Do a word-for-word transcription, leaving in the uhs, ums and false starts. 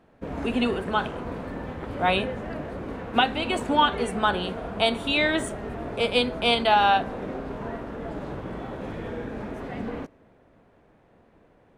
we can do it with money, right? My biggest want is money, and here's, and, and uh,